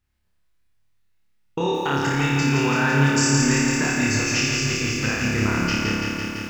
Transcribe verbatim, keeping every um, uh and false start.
O altrimenti l'uomo ragno si diletta di esorcismi e pratiche magiche.